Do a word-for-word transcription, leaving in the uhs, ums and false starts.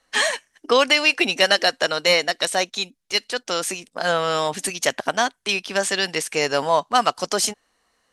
ゴールデンウィークに行かなかったので、なんか最近ちょ、ちょっと過ぎ、あの、過ぎちゃったかなっていう気はするんですけれども、まあまあ今年